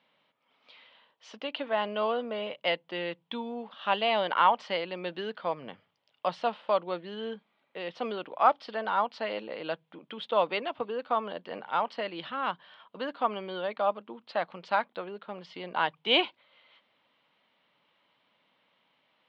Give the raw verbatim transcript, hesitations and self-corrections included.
Så det kan være noget med, at øh, du har lavet en aftale med vedkommende, og så får du at vide, øh, så møder du op til den aftale, eller du, du står og venter på vedkommende, at den aftale, I har, og vedkommende møder ikke op, og du tager kontakt, og vedkommende siger, nej, det